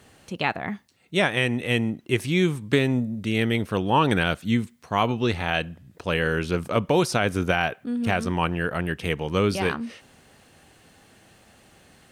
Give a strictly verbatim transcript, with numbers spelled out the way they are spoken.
together. Yeah, and and if you've been DMing for long enough, you've probably had players of, of both sides of that mm-hmm. chasm on your on your table. Those yeah. that